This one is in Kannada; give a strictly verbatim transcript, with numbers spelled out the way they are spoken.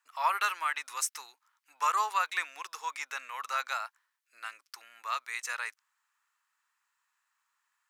ಆರ್ಡರ್ ಮಾಡಿದ ವಸ್ತು ಬರೋವಾಗ್ಲೇ ಮುರಿದು ಹೋಗಿದ್ದನ್ನು ನೋಡಿದಾಗ ನಂಗೆ ತುಂಬಾ ಬೇಜಾರಾಯ್ತು.